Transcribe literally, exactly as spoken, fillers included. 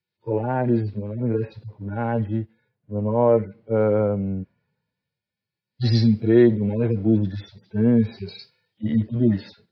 escolares, menor ingresso na faculdade, menor um, desemprego, menor abuso de substâncias e, e tudo isso.